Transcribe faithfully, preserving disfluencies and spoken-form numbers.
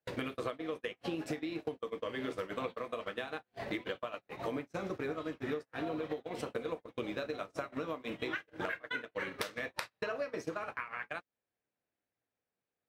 de nuestros amigos de King T V, junto con tu amigo y servidor Esperando la Mañana. Y prepárate, comenzando primeramente Dios, año nuevo, vamos a tener la oportunidad de lanzar nuevamente la página por internet. Te la voy a mencionar a gran